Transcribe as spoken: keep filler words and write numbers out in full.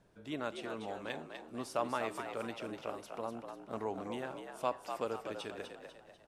Din acel moment, nu s-a mai efectuat niciun transplant în România, fapt fără precedent.